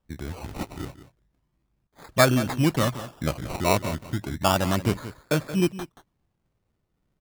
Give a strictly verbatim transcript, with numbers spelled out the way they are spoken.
Ballis Mutter, noch im Schlaf mit Bademantel, öffnet